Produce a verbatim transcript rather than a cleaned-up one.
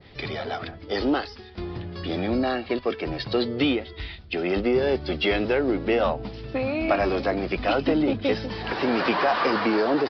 Querida Laura, es más, viene un ángel porque en estos días yo vi el video de tu gender reveal. Sí. Para los damnificados del I C E S, que significa el video donde